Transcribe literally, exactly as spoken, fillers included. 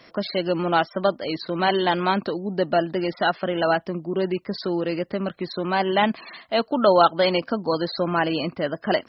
ka sheegay munaasabad ay Somaliland maanta ugu dabaaldegayso afar iyo labaatan guuradii ka soo wareegatay markii Somaliland ay ku dhawaaqday inay ka gooday Soomaaliya inteeda kale